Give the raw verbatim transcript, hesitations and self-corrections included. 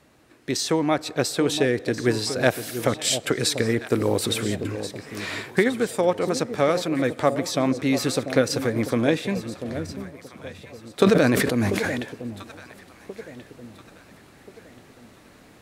be so much associated with his efforts to escape the laws of Sweden. He will be thought of as a person who made public some pieces of classified information to the benefit of mankind.